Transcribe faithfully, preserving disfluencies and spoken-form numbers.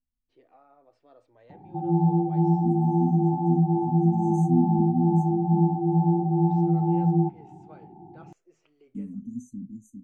T A, was war das? Miami oder so? Oder Vice? Oh, San Andreas auf P S zwei. Das ist Legende.